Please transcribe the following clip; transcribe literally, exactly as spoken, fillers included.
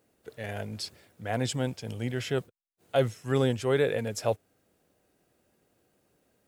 and management and leadership. I've really enjoyed it, and it's helped